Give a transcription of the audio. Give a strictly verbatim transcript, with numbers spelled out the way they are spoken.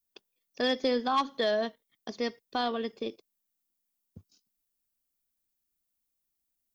Stimulating laughter as they pirouetted.